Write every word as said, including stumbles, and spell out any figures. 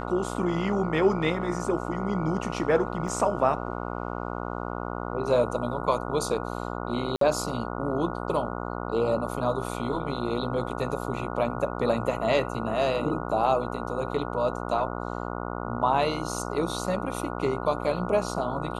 construir o meu Nemesis, eu fui um inútil, tiveram que me salvar, pô. Pois é, eu também concordo com você. E assim, o Ultron, é, no final do filme, ele meio que tenta fugir pra, pela internet, né, e tal, e tem todo aquele plot e tal. Mas eu sempre fiquei com aquela impressão de